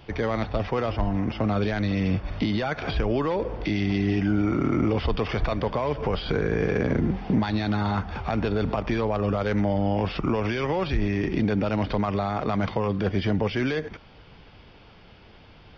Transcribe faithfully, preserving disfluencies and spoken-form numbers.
que van a estar fuera son, son Adrián y, y Jack, seguro, y los otros que están tocados, pues eh, mañana antes del partido valoraremos los riesgos e intentaremos tomar la, la mejor decisión posible.